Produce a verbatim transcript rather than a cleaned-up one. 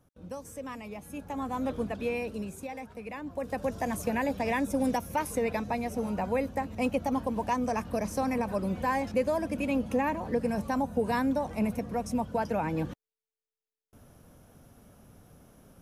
Dos semanas y así estamos dando el puntapié inicial a este gran puerta a puerta nacional, esta gran segunda fase de campaña segunda vuelta, en que estamos convocando las corazones, las voluntades de todos los que tienen claro lo que nos estamos jugando en estos próximos cuatro años.